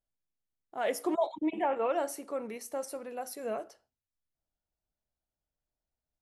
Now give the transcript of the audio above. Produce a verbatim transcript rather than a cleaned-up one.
Ah, es como un mirador así con vistas sobre la ciudad.